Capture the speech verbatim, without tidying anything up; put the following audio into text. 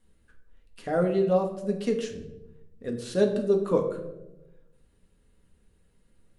carried it off to the kitchen, and said to the cook,